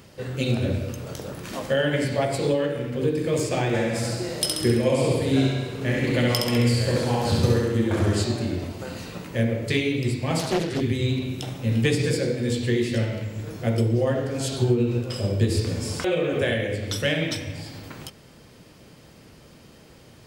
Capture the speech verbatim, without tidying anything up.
in England. Earned his Bachelor in Political Science, Philosophy and Economics from Oxford University, and obtained his Master's degree in Business Administration at the Wharton School of Business. Hello, retirees and friends.